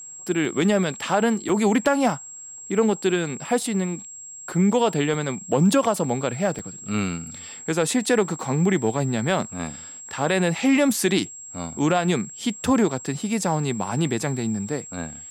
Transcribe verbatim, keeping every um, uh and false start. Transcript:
것들을 왜냐하면 다른 여기 우리 땅이야 이런 것들은 할 수 있는 근거가 되려면 먼저 가서 뭔가를 해야 되거든요. 음. 그래서 실제로 그 광물이 뭐가 있냐면 네. 달에는 헬륨 쓰리, 어. 우라늄, 히토류 같은 희귀 자원이 많이 매장돼 있는데 네.